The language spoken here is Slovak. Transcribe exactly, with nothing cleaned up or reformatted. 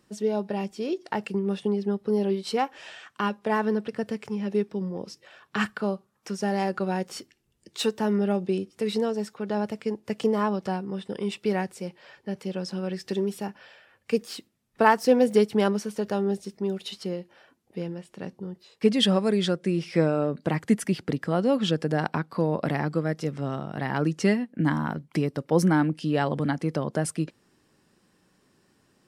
vie obrátiť, aj keď možno nie sme úplne rodičia, a práve napríklad tá kniha vie pomôcť. Ako to zareagovať, čo tam robiť. Takže naozaj skôr dáva taký, taký návod a možno inšpirácie na tie rozhovory, s ktorými sa, keď pracujeme s deťmi alebo sa stretávame s deťmi, určite vieme stretnúť. Keď už hovoríš o tých praktických príkladoch, že teda ako reagovať v realite na tieto poznámky alebo na tieto otázky,